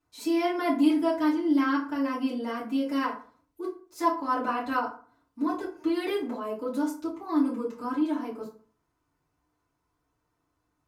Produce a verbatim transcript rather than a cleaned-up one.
सेयरमा दीर्घकालीन लाभका लागि लादिएका उच्च करबाट म त पीडित भएको जस्तो पो अनुभूत गरिरहेको छु।